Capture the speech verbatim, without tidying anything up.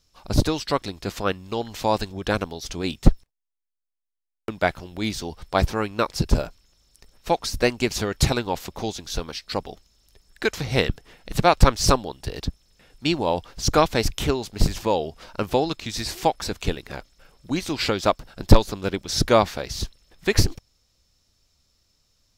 are still struggling to find non-farthingwood animals to eat. Back on Weasel by throwing nuts at her. Fox then gives her a telling off for causing so much trouble. Good for him, it's about time someone did. Meanwhile, Scarface kills Missus Vole, and Vole accuses Fox of killing her. Weasel shows up and tells them that it was Scarface. Vixen